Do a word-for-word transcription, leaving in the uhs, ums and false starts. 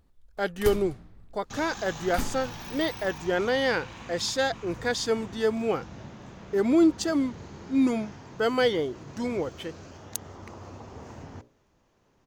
aduonu kwaka aduasa ne aduanan a ɛhyɛ nkahyɛmdeɛ mu a emu nkyɛm num bɛma yɛn dunwɔtwe